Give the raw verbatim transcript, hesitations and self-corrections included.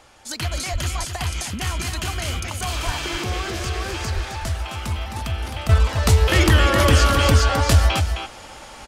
Together, yeah, just like that. Now give it to me. I'm so proud. Hey girls.